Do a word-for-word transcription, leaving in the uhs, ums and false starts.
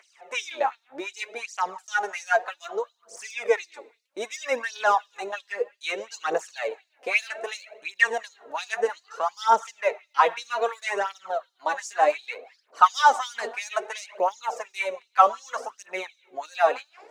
എത്തിയില്ല. B J P സംസ്ഥാന നേതാക്കൾ വന്നു സ്വീകരിച്ചു. ഇതിൽ നിന്നെല്ലാം നിങ്ങൾക്ക് എന്ത് മനസ്സിലായി? കേരളത്തിലെ ഇടതിനും വലതിനും ഹമാസിന്റെ അടിമകളുടേതാണെന്ന് മനസ്സിലായില്ലേ? ഹമാസാണ് കേരളത്തിലെ കോൺഗ്രസിന്റെയും കമ്മ്യൂണിസത്തിന്റെയും മുതലാളി.